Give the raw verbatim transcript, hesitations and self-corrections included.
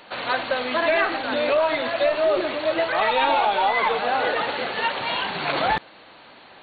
Hasta Vicente salió y usted no.